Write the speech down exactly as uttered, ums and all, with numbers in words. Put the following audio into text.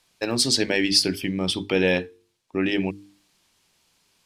E non so se hai mai visto il film su Pelé, quello lì è molto...